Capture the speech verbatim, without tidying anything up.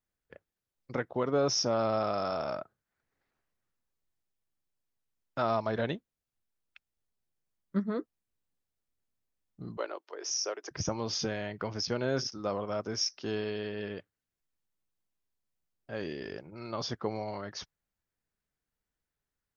¿Recuerdas a, a Mairani? Ujú. Bueno, pues ahorita que estamos en confesiones, la verdad es que eh, no sé cómo